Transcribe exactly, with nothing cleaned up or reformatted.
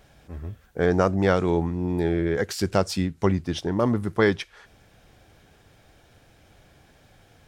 mhm. nadmiaru ekscytacji politycznej. Mamy wypowiedź